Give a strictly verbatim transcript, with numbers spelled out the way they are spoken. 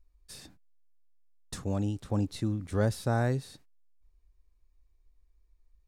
twenty, twenty-two dress size.